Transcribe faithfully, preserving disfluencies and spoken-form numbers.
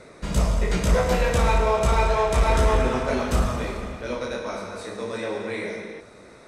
Lo que te pasa, haciendo media aburrida.